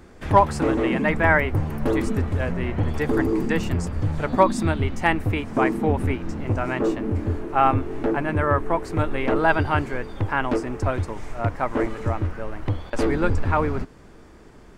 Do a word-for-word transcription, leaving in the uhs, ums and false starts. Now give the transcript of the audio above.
Approximately, and they vary due to the, uh, the, the different conditions, but approximately ten feet by four feet in dimension. Um, and then there are approximately eleven hundred panels in total uh, covering the drum building. So we looked at how we would